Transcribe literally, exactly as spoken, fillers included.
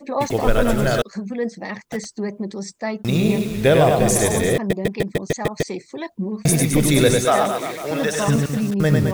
plaaslike gevoelens weg te stoot met ons tyd neem. Ons gaan dink en vir onsself sê, voel ek moeg vir die